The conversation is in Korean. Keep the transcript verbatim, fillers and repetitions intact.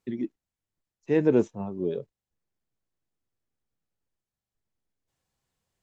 이렇게 제너러스 하고요.